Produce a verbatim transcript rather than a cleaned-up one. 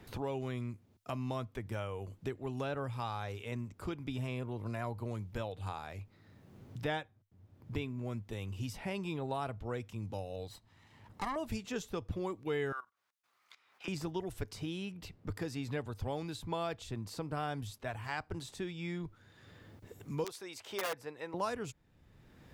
throwing a month ago that were letter high and couldn't be handled are now going belt high. That being one thing. He's hanging a lot of breaking balls. I don't know if he's just to the point where he's a little fatigued because he's never thrown this much, and sometimes that happens to you. Most of these kids, and, and Leiter's